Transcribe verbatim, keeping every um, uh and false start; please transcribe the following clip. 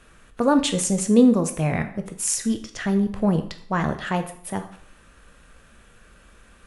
Voluptuousness mingles there with its sweet, tiny point while it hides itself.